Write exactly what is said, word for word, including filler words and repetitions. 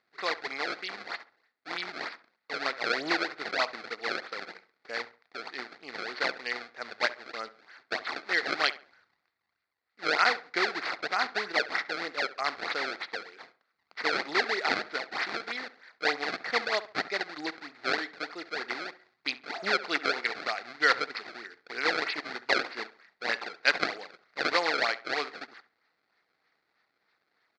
So like the northeast, we are like a little bit to the southeast of where it's opening, okay? It, it, you know, it's opening, having the Texas Suns. But out there, I'm like, when I go to, if I ended up staying up, I'm so excited. So literally, I have to see a deer, or when it come up, I got to be looking very quickly for a deer, be quickly going to get inside. You got to think it's weird. But I don't want to shoot in the bullshit. That's it. That's not what. I was only like, what was it?